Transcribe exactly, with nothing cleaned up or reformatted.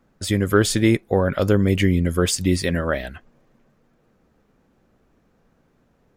University or in other major universities in Iran.